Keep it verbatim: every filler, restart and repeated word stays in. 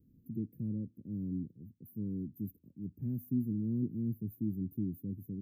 to get caught up um, for just the past season one and for season two. So like you said,